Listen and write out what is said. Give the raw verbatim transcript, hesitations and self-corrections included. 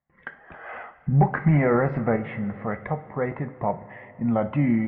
Book me a reservation for a top-rated pub in Ladue